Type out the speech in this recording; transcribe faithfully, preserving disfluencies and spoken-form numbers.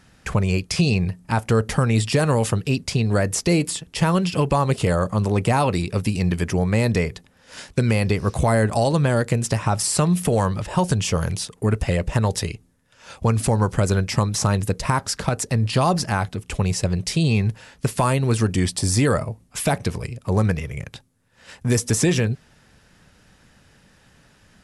twenty eighteen, after attorneys general from eighteen red states challenged Obamacare on the legality of the individual mandate. The mandate required all Americans to have some form of health insurance or to pay a penalty. When former President Trump signed the Tax Cuts and Jobs Act of twenty seventeen, the fine was reduced to zero, effectively eliminating it. This decision